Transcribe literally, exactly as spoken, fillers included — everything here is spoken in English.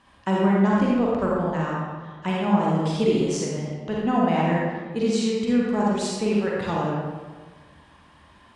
I wear nothing but purple now. I know I look hideous in it, but no matter. It is your dear brother's favorite color.